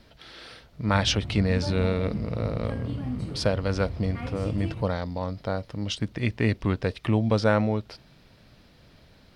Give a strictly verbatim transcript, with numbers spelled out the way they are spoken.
máshogy kinéző szervezet, mint, mint korábban. Tehát most itt, itt épült egy klub az elmúlt